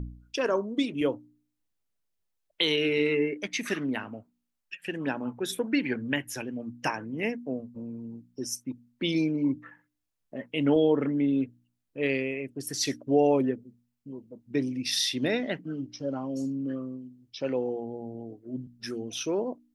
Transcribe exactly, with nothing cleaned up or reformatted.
c'era un bivio e, e ci fermiamo. Ci fermiamo in questo bivio in mezzo alle montagne con questi pini eh, enormi, eh, queste sequoie bellissime, e c'era un cielo uggioso